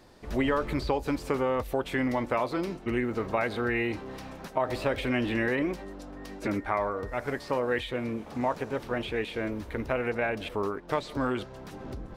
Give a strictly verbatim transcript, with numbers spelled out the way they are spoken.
We are consultants to the Fortune one thousand. We lead with advisory, architecture, and engineering to empower rapid acceleration, market differentiation, competitive edge for customers.